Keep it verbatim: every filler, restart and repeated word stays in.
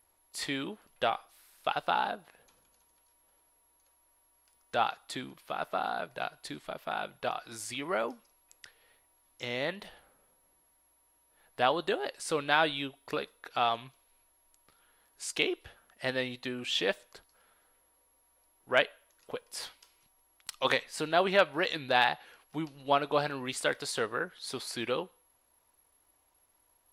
two dot fifty-five dot two fifty-five dot two fifty-five dot zero, and that will do it. So now you click um, escape, and then you do shift right quit. Okay, so now we have written that. We want to go ahead and restart the server, so sudo